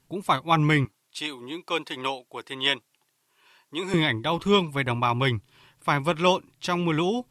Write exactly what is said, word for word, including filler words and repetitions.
cũng phải oằn mình chịu những cơn thịnh nộ của thiên nhiên. Những hình ảnh đau thương về đồng bào mình phải vật lộn trong mưa lũ